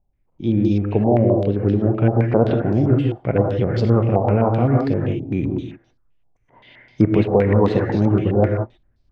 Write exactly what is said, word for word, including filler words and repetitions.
y cómo pues Willy Wonka trata con ellos para llevárselos a trabajar a la fábrica y, y, y pues poder negociar con ellos, ¿verdad?